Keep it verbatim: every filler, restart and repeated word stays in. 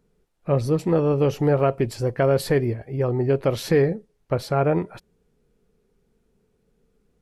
Els dos nedadors més ràpids de cada sèrie i el millor tercer passaren a